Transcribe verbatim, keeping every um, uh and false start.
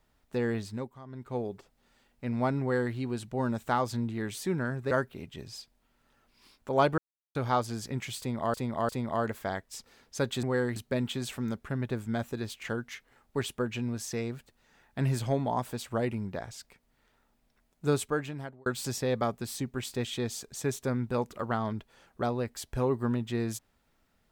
There is no common cold. In one where he was born a thousand years sooner, the Dark Ages. The library also houses interesting artifacts, such as where his benches from the primitive Methodist church where Spurgeon was saved, and his home office writing desk. Though Spurgeon had words to say about the superstitious system built around relics, pilgrimages,